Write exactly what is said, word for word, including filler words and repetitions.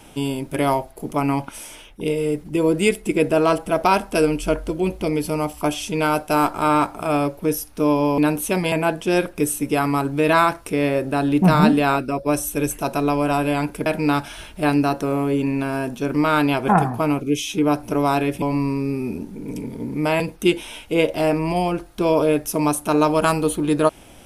mi preoccupano. E devo dirti che dall'altra parte ad un certo punto mi sono affascinata a eh, questo finanziamento manager che si chiama Alverà, che Mhm. dall'Italia, dopo essere stata a lavorare anche per Berna, è andato in eh, Germania perché Ah, qua non riusciva a trovare menti, e è molto, eh, insomma, sta lavorando sull'idrogeno